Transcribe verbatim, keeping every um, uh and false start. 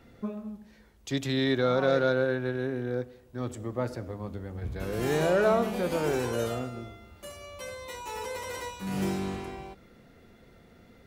Non, tu peux pas simplement te permettre.